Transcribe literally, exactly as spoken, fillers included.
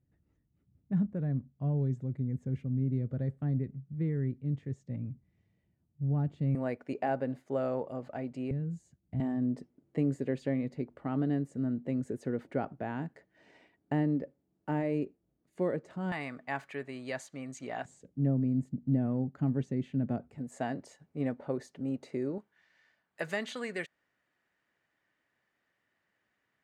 Not that I'm always looking at social media, but I find it very interesting watching like the ebb and flow of ideas and things that are starting to take prominence and then things that sort of drop back. And I, for a time after the yes means yes, no means no conversation about consent, you know, post Me Too, eventually there's